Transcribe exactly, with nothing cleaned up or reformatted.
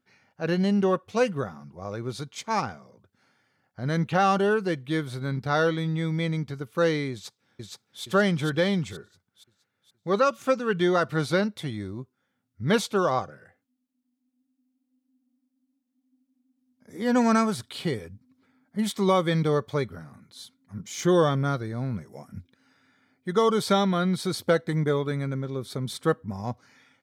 at an indoor playground while he was a child, an encounter that gives an entirely new meaning to the phrase stranger danger. Without further ado, I present to you Mister Otter. You know, when I was a kid, I used to love indoor playgrounds. I'm sure I'm not the only one. You go to some unsuspecting building in the middle of some strip mall,